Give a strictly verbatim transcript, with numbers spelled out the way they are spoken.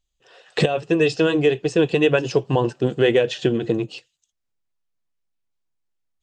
Kıyafetini değiştirmen gerekmesi mekaniği bence çok mantıklı ve gerçekçi bir mekanik.